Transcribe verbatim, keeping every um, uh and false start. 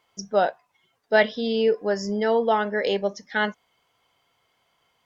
his book, but he was no longer able to concentrate.